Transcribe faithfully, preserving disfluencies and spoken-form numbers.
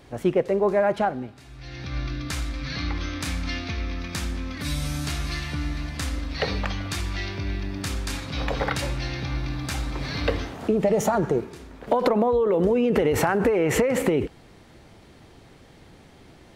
Así que tengo que agacharme. Interesante. Otro módulo muy interesante es este.